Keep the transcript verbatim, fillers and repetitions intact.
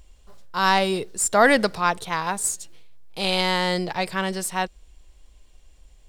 I started the podcast and I kind of just had